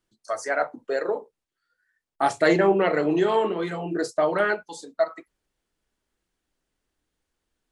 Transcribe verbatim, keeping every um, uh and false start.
pasear a tu perro, hasta ir a una reunión o ir a un restaurante o sentarte